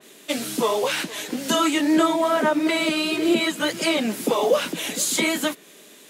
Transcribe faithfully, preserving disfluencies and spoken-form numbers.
Info, do you know what I mean? Here's the info. She's a